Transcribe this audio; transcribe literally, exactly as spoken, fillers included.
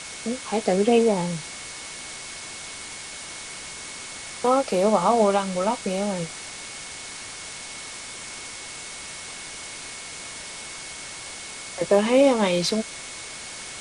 Phải tự đi à. Nó kiểu bỏ bù lăng bù lóc vậy rồi. Tao thấy mày xung